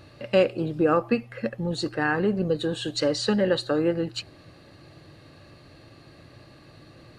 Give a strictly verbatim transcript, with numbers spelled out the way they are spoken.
È il biopic musicale di maggior successo nella storia del cinema.